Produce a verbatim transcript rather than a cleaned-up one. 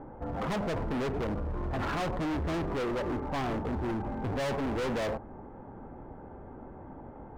complex condition, and how can we translate what we find into developing robots